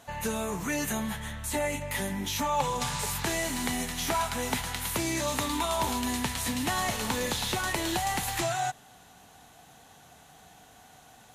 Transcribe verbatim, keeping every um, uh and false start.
The rhythm, take control. Spin it, drop it, feel the moment. Tonight we're shining, let's go.